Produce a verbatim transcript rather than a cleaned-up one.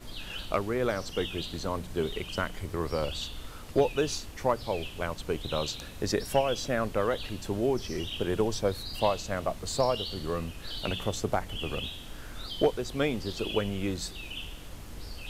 A rear loudspeaker is designed to do exactly the reverse. What this tripole loudspeaker does is it fires sound directly towards you, but it also fires sound up the side of the room and across the back of the room. What this means is that when you use